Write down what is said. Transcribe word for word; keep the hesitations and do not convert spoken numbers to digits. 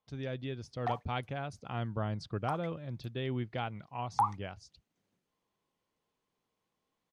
to the Idea to Startup podcast. I'm Brian Scordato, and today we've got an awesome guest.